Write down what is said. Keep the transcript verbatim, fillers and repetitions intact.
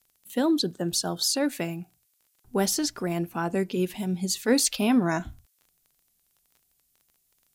films of themselves surfing. Wes's grandfather gave him his first camera.